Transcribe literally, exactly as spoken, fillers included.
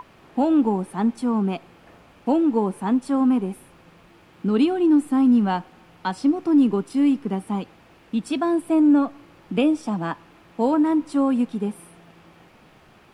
本郷三丁目、本郷三丁目です。乗り降りの際には足元にご注意ください。いちばん線の電車は方南町行きです。